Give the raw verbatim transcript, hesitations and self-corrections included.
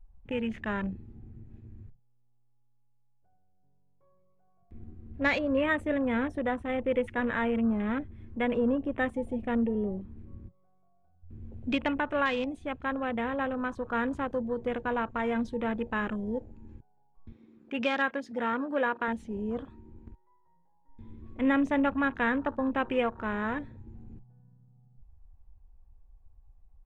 tiriskan. Nah, ini hasilnya sudah saya tiriskan airnya, dan ini kita sisihkan dulu. Di tempat lain, siapkan wadah lalu masukkan satu butir kelapa yang sudah diparut, tiga ratus gram gula pasir, enam sendok makan tepung tapioka,